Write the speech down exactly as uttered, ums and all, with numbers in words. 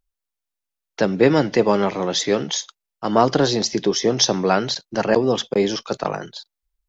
També manté bones relacions amb altres institucions semblants d'arreu dels Països Catalans.